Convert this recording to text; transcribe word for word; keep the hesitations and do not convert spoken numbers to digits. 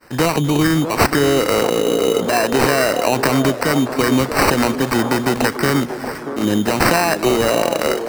D'or brûle parce que euh, bah déjà en termes de com, toi et moi qui sommes un peu des bébés de la com, on aime bien ça et, euh,